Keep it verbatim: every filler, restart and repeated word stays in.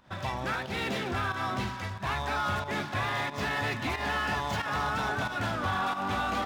Not kidding around. Pack up your bags and get out of town. Run along.